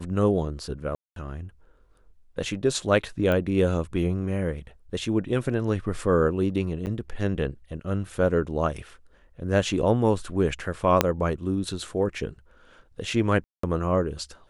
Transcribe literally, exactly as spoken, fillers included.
"No one," said Valentine. That she disliked the idea of being married, that she would infinitely prefer leading an independent and unfettered life, and that she almost wished her father might lose his fortune, that she might become an artist,